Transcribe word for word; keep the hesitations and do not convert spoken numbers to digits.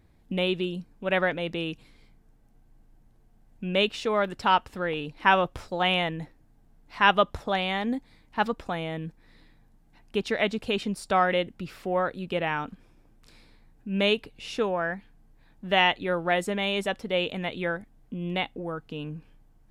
Navy, whatever it may be, make sure the top three have a plan. Have a plan. Have a plan. Get your education started before you get out. Make sure that your resume is up to date and that you're networking.